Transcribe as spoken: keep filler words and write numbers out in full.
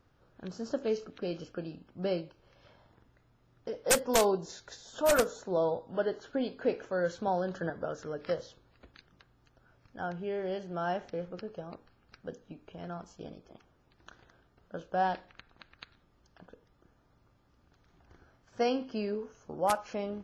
and since the Facebook page is pretty big, it, it loads sort of slow, but it's pretty quick for a small internet browser like this. Now here is my Facebook account, but you cannot see anything. Press back. Okay. Thank you for watching.